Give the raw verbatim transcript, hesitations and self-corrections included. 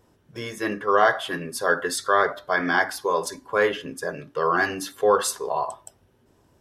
These interactions are described by Maxwell's equations and Lorentz force law.